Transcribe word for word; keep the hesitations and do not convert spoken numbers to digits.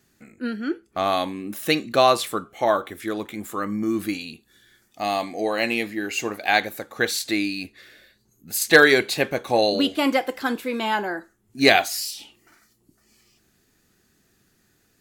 Mm-hmm. Um, think Gosford Park if you're looking for a movie, um, or any of your sort of Agatha Christie, stereotypical... Weekend at the Country Manor. Yes.